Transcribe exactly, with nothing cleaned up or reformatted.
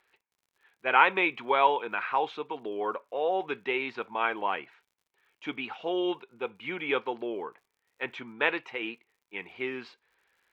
that I may dwell in the house of the Lord all the days of my life, to behold the beauty of the Lord, and to meditate in his